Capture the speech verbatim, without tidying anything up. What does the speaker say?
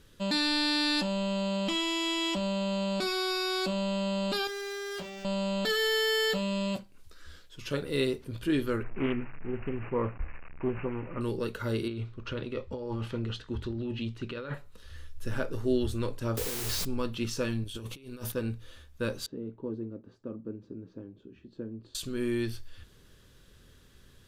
So trying to improve our aim, looking for going from a note like high A, we're trying to get all of our fingers to go to low G together to hit the holes and not to have any smudgy sounds, okay? Nothing that's uh, causing a disturbance in the sound, so it should sound smooth.